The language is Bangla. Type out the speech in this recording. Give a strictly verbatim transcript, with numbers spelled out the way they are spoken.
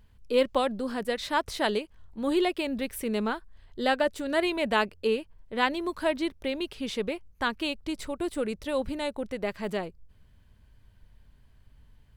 এরপর দুহাজার সাত সালে মহিলা কেন্দ্রিক সিনেমা 'লাগা চুনারি মে দাগ' এ রানি মুখার্জির প্রেমিক হিসেবে তাঁকে একটি ছোট চরিত্রে অভিনয় করতে দেখা যায়।